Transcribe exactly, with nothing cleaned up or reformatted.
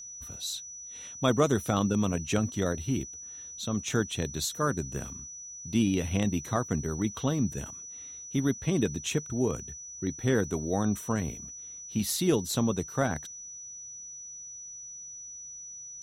My brother found them on a junkyard heap. Some church had discarded them. Dee, a handy carpenter, reclaimed them. He repainted the chipped wood, repaired the worn frame. He sealed some of the cracks